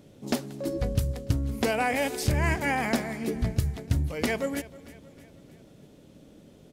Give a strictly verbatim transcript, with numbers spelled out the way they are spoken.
that I had time for every